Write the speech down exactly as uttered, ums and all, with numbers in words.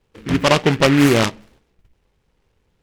Vi farà compagnia.